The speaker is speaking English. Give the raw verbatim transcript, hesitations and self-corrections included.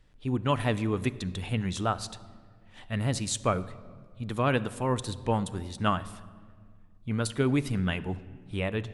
He would not have you a victim to Henry's lust. And as he spoke, he divided the forester's bonds with his knife. You must go with him, Mabel, he added,